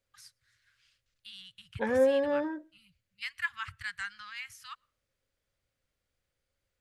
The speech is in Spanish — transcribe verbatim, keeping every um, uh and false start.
y, y que te sirva. Ah, Y mientras vas tratando eso,